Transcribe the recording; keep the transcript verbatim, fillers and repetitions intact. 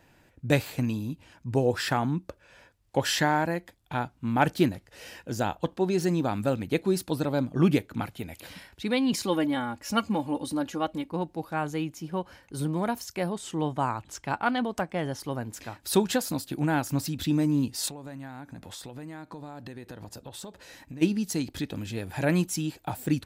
Bechný, Beauchamp, Košárek a Martinek. Za odpovězení vám velmi děkuji, s pozdravem Luděk Martinek. Příjmení Sloveňák snad mohlo označovat někoho pocházejícího z moravského Slovácka, anebo také ze Slovenska. V současnosti u nás nosí příjmení Sloveňák nebo Sloveňáková dvacet devět osob, nejvíce jich přitom žije v Hranicích a Frýdku